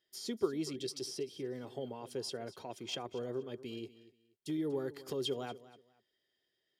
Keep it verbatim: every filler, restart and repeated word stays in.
super easy just to sit here in a home office or at a coffee shop or whatever it might be, do your work, close your laptop,